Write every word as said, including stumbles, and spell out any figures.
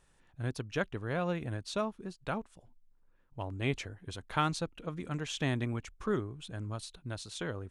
and its objective reality in itself is doubtful, while nature is a concept of the understanding which proves, and must necessarily